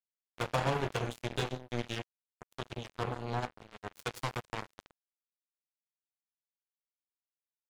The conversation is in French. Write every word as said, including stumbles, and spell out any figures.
La parole est à Monsieur David Douillet, pour soutenir l'amendement numéro sept cent quatre-vingt-dix.